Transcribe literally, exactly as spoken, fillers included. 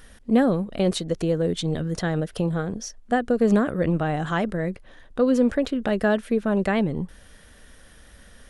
"No," answered the theologian of the time of King Hans. "That book is not written by a Heiberg, but was imprinted by Godfrey von Geiman."